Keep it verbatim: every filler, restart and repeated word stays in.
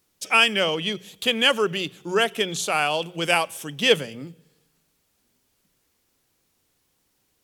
I know you can never be reconciled without forgiving.